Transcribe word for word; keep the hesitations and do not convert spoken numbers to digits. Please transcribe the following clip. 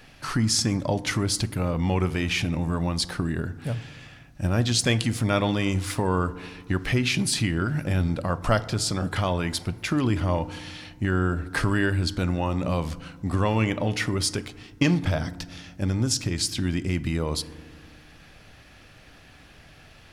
increasing altruistic uh, motivation over one's career. Yeah. And I just thank you for not only for your patience here and our practice and our colleagues, but truly how your career has been one of growing an altruistic impact, and in this case through the A B Os.